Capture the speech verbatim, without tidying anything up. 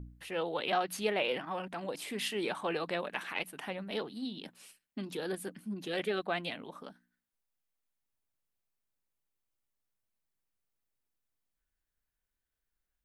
是我要积累，然后等我去世以后留给我的孩子，它就没有意义。你觉得怎？你觉得这个观点如何？